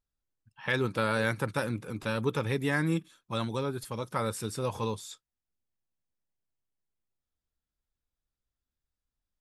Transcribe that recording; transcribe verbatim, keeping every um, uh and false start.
حلو. انت يعني انت انت انت, انت بوتر هيد يعني، ولا مجرد اتفرجت على السلسله وخلاص؟